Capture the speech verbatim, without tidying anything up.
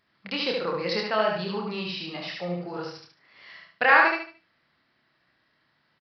když je pro věřitele výhodnější než konkurs. Právě